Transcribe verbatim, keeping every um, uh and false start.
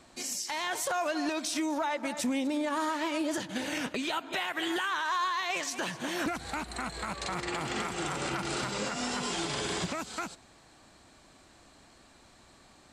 And so it looks you right between the eyes. You're paralyzed.